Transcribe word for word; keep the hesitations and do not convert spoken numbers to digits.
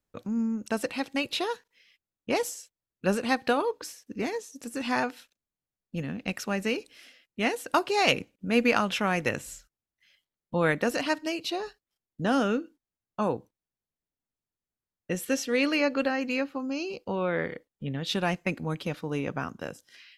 Mm, does it have nature? Yes. Does it have dogs? Yes. Does it have, you know, X Y Z? Yes. Okay. Maybe I'll try this. Or does it have nature? No. Oh. Is this really a good idea for me? Or, you know, should I think more carefully about this?